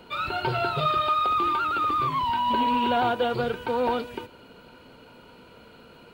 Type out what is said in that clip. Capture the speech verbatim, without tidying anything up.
இல்லாதவர் போல்